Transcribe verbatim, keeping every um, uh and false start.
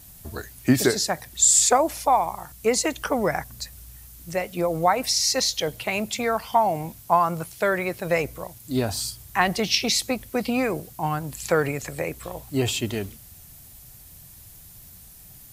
Wait, he Just said, a second. So far, is it correct that your wife's sister came to your home on the thirtieth of April? Yes. And did she speak with you on the thirtieth of April? Yes, she did.